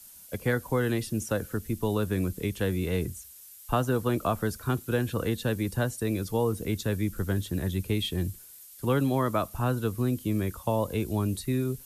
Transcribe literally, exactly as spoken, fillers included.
a care coordination site for people living with H I V AIDS. Positive Link offers confidential H I V testing as well as H I V prevention education. To learn more about Positive Link, you may call eight one two,